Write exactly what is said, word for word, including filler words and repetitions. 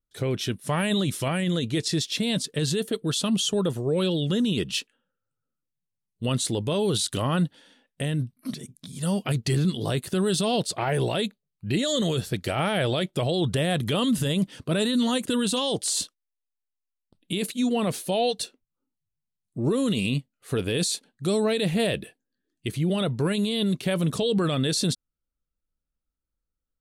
Coach finally, finally gets his chance as if it were some sort of royal lineage. Once LeBeau is gone, and, you know, I didn't like the results. I liked dealing with the guy. I liked the whole dad gum thing, but I didn't like the results. If you want to fault Rooney for this, go right ahead. If you want to bring in Kevin Colbert on this, and